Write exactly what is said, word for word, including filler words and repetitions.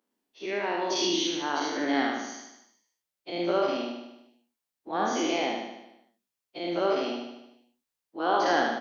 Here I will teach you how to pronounce. Invoking. Once again. Invoking. Well done.